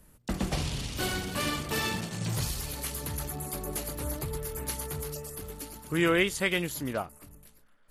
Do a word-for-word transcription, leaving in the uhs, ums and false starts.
브이오에이 세계뉴스입니다.